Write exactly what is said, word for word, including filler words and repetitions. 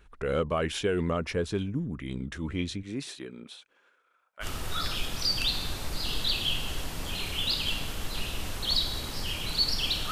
by so much as alluding to his existence.